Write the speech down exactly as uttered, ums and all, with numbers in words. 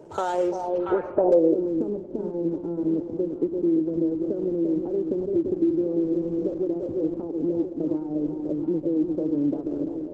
I we're spending so much time on this issue when there's so many other things we could be doing that would actually help make the lives of Missouri children better.